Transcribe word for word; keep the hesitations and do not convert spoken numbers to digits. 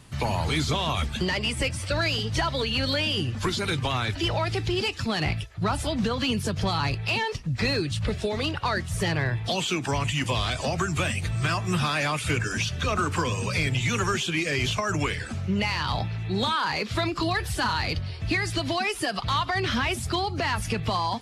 Ball is on. ninety-six point three W Lee. Presented by the Orthopedic Clinic, Russell Building Supply, and Gooch Performing Arts Center. Also brought to you by Auburn Bank, Mountain High Outfitters, Gutter Pro, and University Ace Hardware. Now, live from courtside, here's the voice of Auburn High School basketball,